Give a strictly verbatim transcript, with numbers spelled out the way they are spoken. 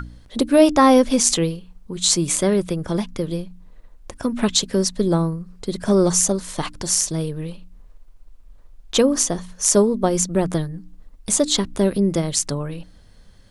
To the great eye of history, which sees everything collectively, the Comprachicos belong to the colossal fact of slavery. Joseph, sold by his brethren, is a chapter in their story.